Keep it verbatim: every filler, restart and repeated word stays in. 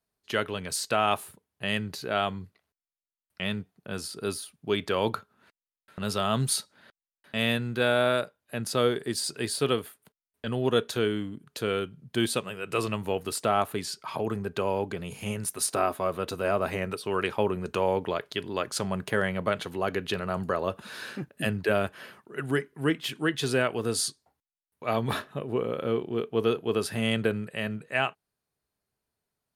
juggling a staff and um and his his wee dog in his arms, and uh, and so he's he's sort of, in order to to do something that doesn't involve the staff, he's holding the dog and he hands the staff over to the other hand that's already holding the dog, like like someone carrying a bunch of luggage and an umbrella, and uh, re- reach reaches out with his um with with with his hand, and and out